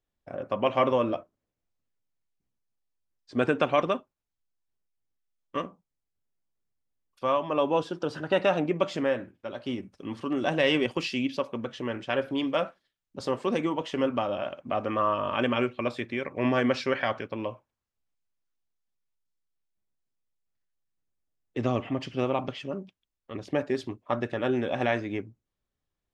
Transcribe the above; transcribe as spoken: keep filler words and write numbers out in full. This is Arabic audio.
يعني طب ما الحوار ده ولا لا؟ سمعت انت الحوار ده؟ ها؟ فهم لو باعوا سيلتر، بس احنا كده كده هنجيب باك شمال، ده الاكيد. المفروض ان الاهلي هيبقى يخش يجيب صفقه باك شمال، مش عارف مين بقى. بس المفروض هيجيبوا باك شمال بعد بعد ما علي معلول خلاص يطير، وهم هيمشوا يحيى عطية الله. ايه ده، هو محمد شكري ده بيلعب باك شمال؟ انا سمعت اسمه، حد كان قال ان الاهلي عايز يجيبه.